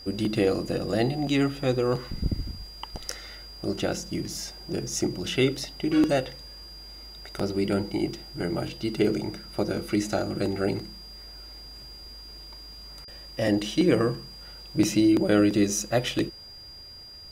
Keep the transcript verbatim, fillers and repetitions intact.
To detail the landing gear further, we'll just use the simple shapes to do that, because we don't need very much detailing for the freestyle rendering. And here we see where it is actually